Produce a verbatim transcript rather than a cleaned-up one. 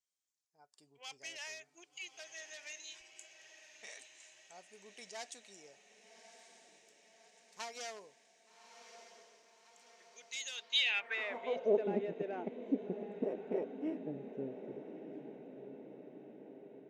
आपकी गुट्टी गायब, गुट्टी तो दे दे मेरी। आपकी गुट्टी जा चुकी है, खा गया वो। गुट्टी जो होती है यहाँ पे बीच चला गया तेरा।